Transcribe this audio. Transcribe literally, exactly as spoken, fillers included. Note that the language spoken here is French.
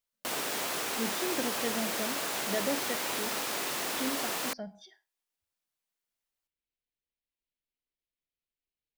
Le film de représentant, d'abord cherché, finit par consentir.